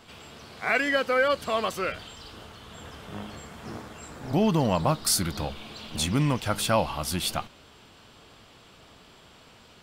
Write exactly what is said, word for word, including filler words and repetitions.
ありがとうよトーマス。ゴードンはバックすると自分の客車を外した。